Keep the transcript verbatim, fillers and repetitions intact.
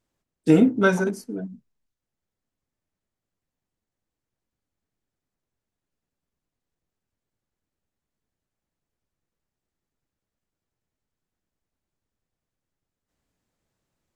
Sim, mas é isso mesmo.